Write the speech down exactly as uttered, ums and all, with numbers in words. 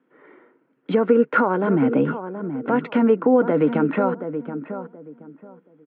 Jag vill tala med dig. Vart kan vi gå där vi kan prata?